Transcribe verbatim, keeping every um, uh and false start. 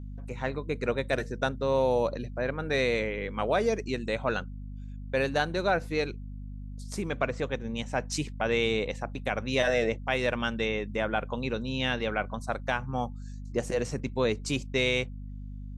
que es algo que creo que carece tanto el Spider-Man de Maguire y el de Holland. Pero el de Andrew Garfield sí me pareció que tenía esa chispa, de esa picardía de, de Spider-Man, de, de hablar con ironía, de hablar con sarcasmo, de hacer ese tipo de chiste.